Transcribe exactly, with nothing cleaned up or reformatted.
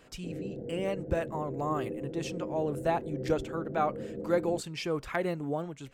T V and Bet Online. In addition to all of that, you just heard about Greg Olsen's show Tight End One, which is